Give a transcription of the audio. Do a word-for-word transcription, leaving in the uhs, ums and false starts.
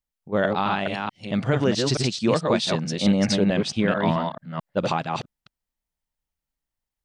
where I uh, am privileged to take your questions and answer them here on the podcast.